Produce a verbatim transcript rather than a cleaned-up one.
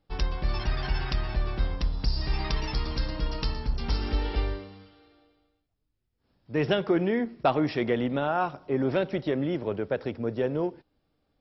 Des Inconnus, paru chez Gallimard, est le vingt-huitième livre de Patrick Modiano,